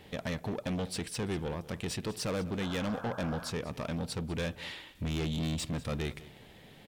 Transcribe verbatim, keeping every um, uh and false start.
a jakou emoci chce vyvolat, tak jestli to celé bude jenom o emoci a ta emoce bude my jedí, jsme tady,